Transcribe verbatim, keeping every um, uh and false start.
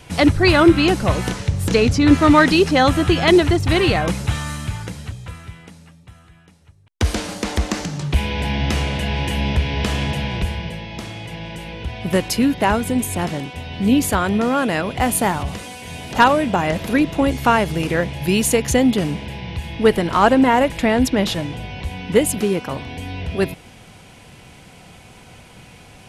and pre-owned vehicles. Stay tuned for more details at the end of this video. The two thousand seven Nissan Murano S L. Powered by a three point five liter V six engine with an automatic transmission. This vehicle, with